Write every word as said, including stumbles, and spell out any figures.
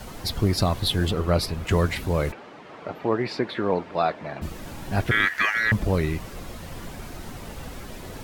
As police officers arrested George Floyd, a forty-six-year-old black man, after an employee